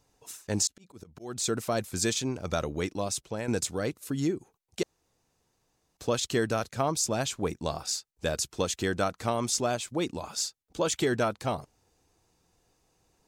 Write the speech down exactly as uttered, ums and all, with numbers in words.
and speak with a board-certified physician about a weight loss plan that's right for you. Get plushcare.com slash weight loss. That's plushcare.com slash weight loss. plushcare dot com.